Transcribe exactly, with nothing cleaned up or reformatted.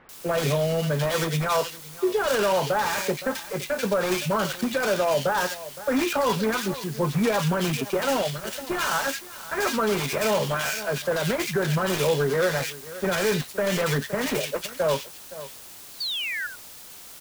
flight home and everything else. He got it all back. It took, it took about eight months. He got it all back. But he calls me up and says, well, do you have money to get home? And I said, yeah, I got money to get home. I, I said, I made good money over here, and I, you know, I didn't spend every penny of it. So